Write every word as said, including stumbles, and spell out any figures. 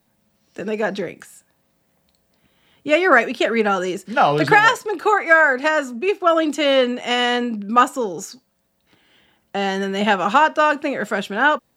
Then they got drinks. Yeah, you're right. We can't read all these. No. The Craftsman no Courtyard has beef Wellington and mussels. And then they have a hot dog thing at Refreshment Out.